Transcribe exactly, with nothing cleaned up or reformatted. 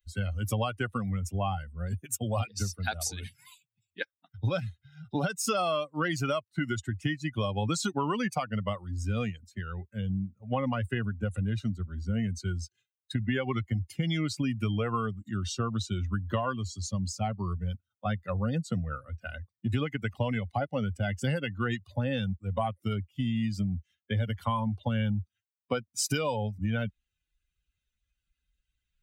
Yeah, it's a lot different when it's live, right? It's a lot yes, different absolutely. That way. Yeah. Let, let's uh, raise it up to the strategic level. This is we're really talking about resilience here. And one of my favorite definitions of resilience is to be able to continuously deliver your services regardless of some cyber event like a ransomware attack. If you look at the Colonial Pipeline attacks, they had a great plan. They bought the keys and they had a calm plan. But still, the United